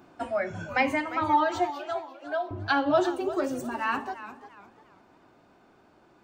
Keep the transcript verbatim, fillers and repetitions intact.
amor. Mas é numa loja que não, não... A loja tem coisas baratas.